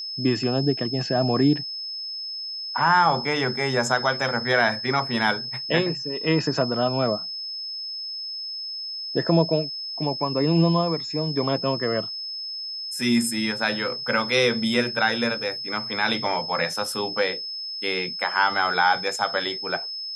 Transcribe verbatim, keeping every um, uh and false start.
visiones de que alguien se va a morir. Ah, ok, ok, ya sé a cuál te refieres, a Destino Final. Ese, ese saldrá nueva. Es como, con- como cuando hay una nueva versión, yo me la tengo que ver. Sí, sí, o sea, yo creo que vi el tráiler de Destino Final y como por eso supe que, que ajá, me hablabas de esa película.